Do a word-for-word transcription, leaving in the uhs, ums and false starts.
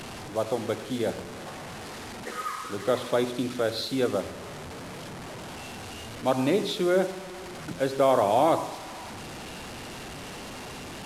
wat hom bekeer. Lukas vyftien vers sewe. Maar net so is daar haat